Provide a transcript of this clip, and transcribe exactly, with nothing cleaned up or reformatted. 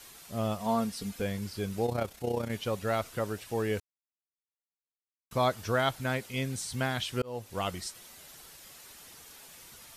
uh, on some things, and we'll have full N H L draft coverage for you. Clock draft night in Smashville. Robbie.